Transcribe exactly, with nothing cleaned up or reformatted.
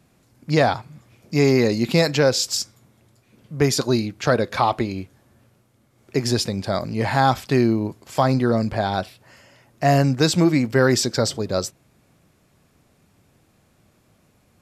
Yeah. Yeah, yeah, yeah. You can't just basically try to copy existing tone. You have to find your own path. And this movie very successfully does.